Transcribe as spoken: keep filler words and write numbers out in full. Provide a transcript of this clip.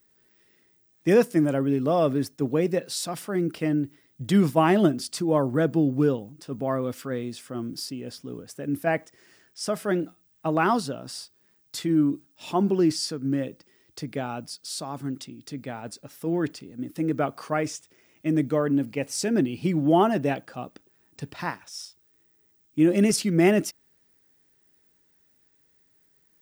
The other thing that I really love is the way that suffering can do violence to our rebel will, to borrow a phrase from C S Lewis. That in fact, suffering allows us to humbly submit to God's sovereignty, to God's authority. I mean, think about Christ in the Garden of Gethsemane. He wanted that cup to pass. You know, in his humanity,